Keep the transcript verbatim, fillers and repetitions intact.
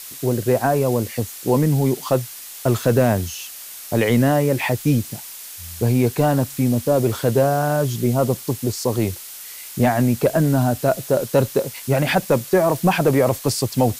والرعاية والحفظ، ومنه يؤخذ الخداج، العناية الحثيثة، فهي كانت في مثاب الخداج لهذا الطفل الصغير، يعني كأنها ت... ت... ترت... يعني حتى بتعرف ما حدا بيعرف قصة موت